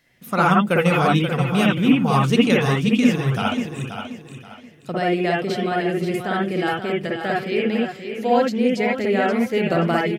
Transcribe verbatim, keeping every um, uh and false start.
फराहम करने वाली कंपनियां भी मुआवजे की अदायगी की जिम्मेदार हैं। कबायली इलाके शुमाली वज़ीरिस्तान के इलाके दत्ता खेर में फौज ने जेट तैयारों से बमबारी